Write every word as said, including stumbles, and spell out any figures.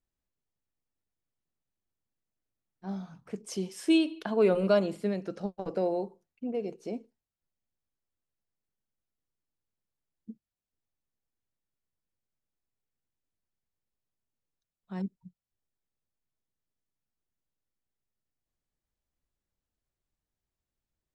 아, 그치. 수익하고 연관이 있으면 또 더더욱 힘들겠지. 아이,